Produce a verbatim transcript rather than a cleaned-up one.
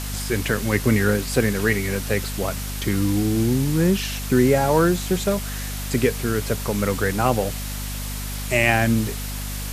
in term, like when you're setting the reading, and it takes what, two-ish, three hours or so to get through a typical middle grade novel. And